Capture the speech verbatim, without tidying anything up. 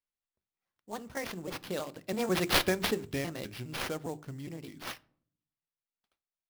One person was killed, and there was extensive damage in several communities.